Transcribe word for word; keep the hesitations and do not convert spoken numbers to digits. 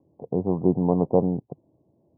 esos ritmos no tan